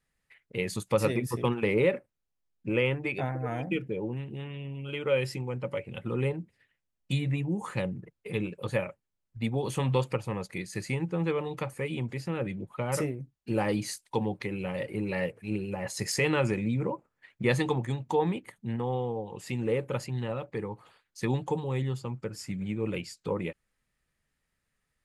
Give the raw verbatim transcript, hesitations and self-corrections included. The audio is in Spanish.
Eh, sus Sí, pasatiempos sí. son leer, leen, di- por Ajá. decirte, un, un libro de cincuenta páginas, lo leen y dibujan. El, o sea, dibu- son dos personas que se sientan, se van a un café y empiezan a dibujar Sí. la, his- como que la, la- las escenas del libro y hacen como que un cómic, no sin letras, sin nada, pero según cómo ellos han percibido la historia.